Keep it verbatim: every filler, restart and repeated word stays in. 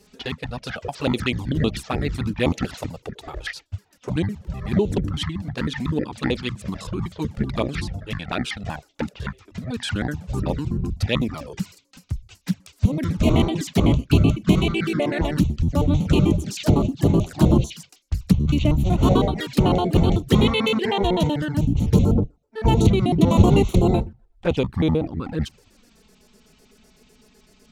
betekent dat is de aflevering honderdvijfendertig van de podcast. Voor nu heel veel plezier met deze nieuwe aflevering van de Groeivoer podcast, waarin je luistert naar Patrick Kreutzner van Traingo. Het ook kunnen om een